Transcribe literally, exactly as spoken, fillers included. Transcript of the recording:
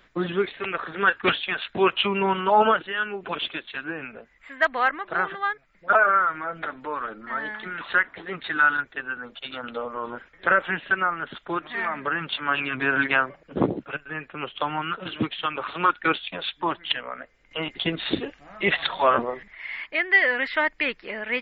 O'zbekistonda xizmat ko'rsatgan sportchi unvonini olmasa ham u boshqa tushadi endi. Sizda bormi bu unvon? Ha, menda bor edi. Men ikki ming sakkizinchi yil Olimpiadadan kelganman o'g'lim. Professional sportchiman, birinchi menga berilgan prezidentimiz tomonidan O'zbekistonda xizmat ko'rsatgan sportchi mana. Ikkinchisi iftixor. Endi Rishvatbek